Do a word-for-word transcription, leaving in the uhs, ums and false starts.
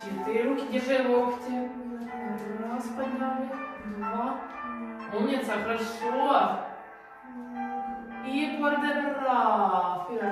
Четыре руки, держи локти. Раз, подняли. Два. Умница, хорошо. И квадратура.